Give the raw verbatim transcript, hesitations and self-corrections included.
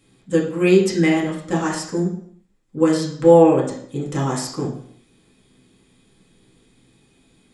The great man of Tarascon was bored in Tarascon.